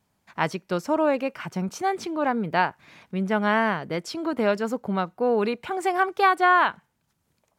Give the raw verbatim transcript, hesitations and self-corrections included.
아직도 서로에게 가장 친한 친구랍니다. 민정아, 내 친구 되어줘서 고맙고 우리 평생 함께하자.